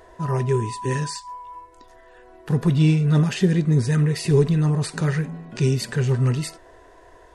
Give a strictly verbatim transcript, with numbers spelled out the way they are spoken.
Радіо ес бі ес. Про події на наших рідних землях сьогодні нам розкаже київська журналістка